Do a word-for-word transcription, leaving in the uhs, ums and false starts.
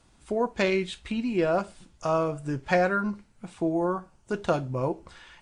four page P D F of the pattern for the tugboat.